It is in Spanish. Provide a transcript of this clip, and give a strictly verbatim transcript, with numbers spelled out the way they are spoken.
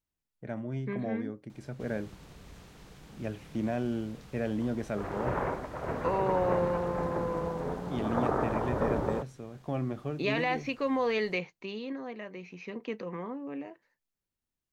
Era muy como Ujú. obvio que quizás fuera él. Y al final era el niño que salvó. Y el niño es terrible Oh. perverso. Es como el mejor, Y diría habla que... así como del destino, de la decisión que tomó, ¿verdad?